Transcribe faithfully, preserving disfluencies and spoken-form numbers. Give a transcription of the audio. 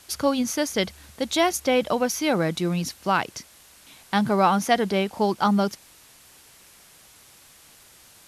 Moscow insisted the jet stayed over Syria during its flight. Ankara on Saturday called on the